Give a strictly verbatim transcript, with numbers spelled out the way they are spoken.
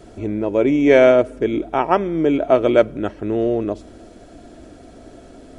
النظرية في الأعم الأغلب نحن